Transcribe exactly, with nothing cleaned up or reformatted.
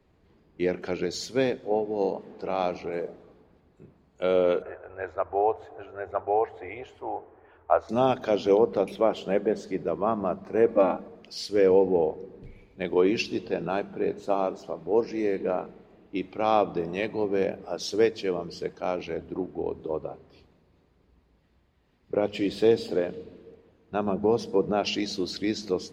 Jer, kaže, sve ovo traže e, neznabošci istu, a zna, kaže, Otac vaš nebeski da vama treba sve ovo, nego ištite najprije carstva Božijega i pravde njegove, a sve će vam se, kaže, drugo dodati. Braćo i sestre, nama Gospod naš Isus Hristos